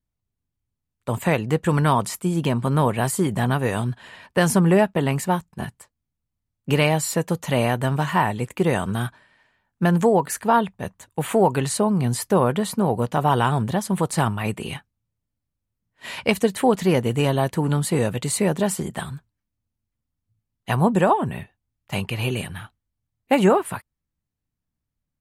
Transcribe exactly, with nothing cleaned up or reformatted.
De följde promenadstigen på norra sidan av ön, den som löper längs vattnet. Gräset och träden var härligt gröna, men vågskvalpet och fågelsången stördes något av alla andra som fått samma idé. Efter två tredjedelar tog de sig över till södra sidan. Jag mår bra nu, tänker Helena. Jag gör faktiskt.